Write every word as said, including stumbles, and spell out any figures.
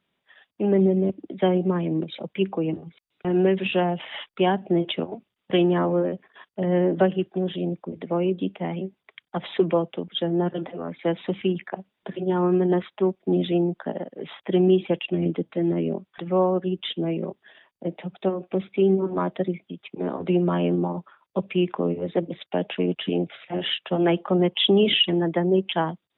і ми ними займаємось, опікуємось. Ми вже в п'ятницю прийняли е, вагітну жінку і двоє дітей, а в суботу вже народилася Софійка. Прийняли ми наступні жінки з тримісячною дитиною, дворічною. Тобто постійно матері з дітьми обіймаємо опікою, забезпечуючи їм все, що найконечніше на даний час.